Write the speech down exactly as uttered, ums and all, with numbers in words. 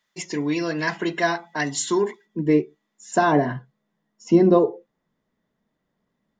distribuido en África al sur del Sahara, siendo